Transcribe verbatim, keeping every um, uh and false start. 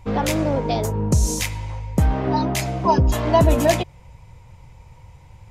Come in the hotel. Thanks for watching the video.